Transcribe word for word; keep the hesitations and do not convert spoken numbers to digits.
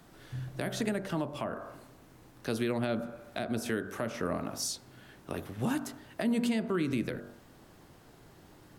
they're actually going to come apart because we don't have atmospheric pressure on us. You're like, what? And you can't breathe either.